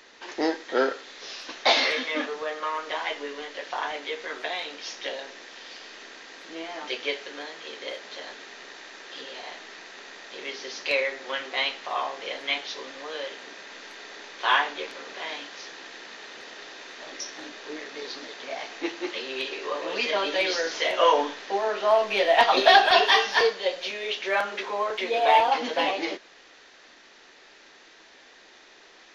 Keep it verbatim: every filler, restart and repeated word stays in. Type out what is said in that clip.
I remember when Mom died, we went to five different banks to yeah. to get the money that uh, he had. He was just scared one bank fall, the next one would. Five different banks. That's weird, isn't it, Jack? He, what was we it? thought he they were say, oh, poor as all get out. he, he, he did the Jewish drum corps to yeah. the bank to the bank.